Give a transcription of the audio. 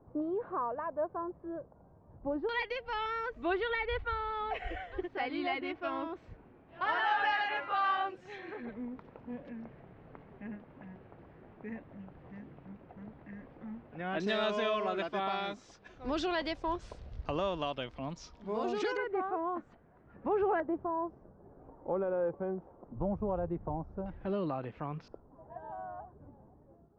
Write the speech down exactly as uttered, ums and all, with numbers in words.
你好La Défense. Bonjour la Défense. Bonjour la Défense. Salut la Défense. Hello la Défense. 안녕하세요 La Défense. Bonjour la Défense. Hello La Défense. Bonjour la Défense. Bonjour la Défense. Hola la Défense. Bonjour à la Défense. Hello La Défense.